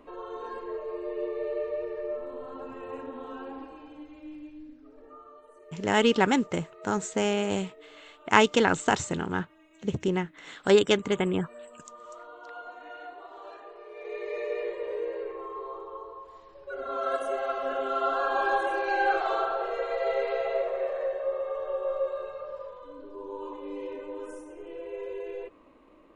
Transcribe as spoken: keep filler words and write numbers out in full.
Le va a abrir la mente. Entonces, hay que lanzarse nomás, Cristina. Oye, qué entretenido.